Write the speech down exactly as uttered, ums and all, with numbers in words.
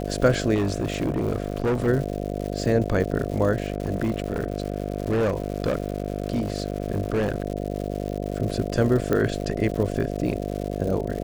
especially as the shooting of plover, sandpiper, marsh and beach birds, rail, duck, geese, and brant from September first to April fifteenth and outright.